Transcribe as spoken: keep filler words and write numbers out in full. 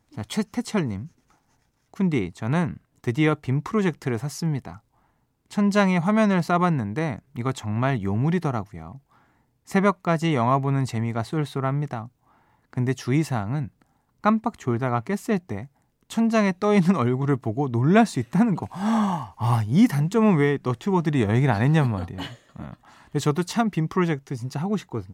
자, 최태철님. 쿤디, 저는 드디어 빔 프로젝트를 샀습니다. 천장에 화면을 쏴봤는데 이거 정말 요물이더라고요. 새벽까지 영화 보는 재미가 쏠쏠합니다. 근데 주의사항은 깜빡 졸다가 깼을 때 천장에 떠있는 얼굴을 보고 놀랄 수 있다는 거. 아, 이 단점은 왜 너튜버들이 얘기를 안 했냔 말이에요. 근데 저도 참 빔 프로젝트 진짜 하고 싶거든요.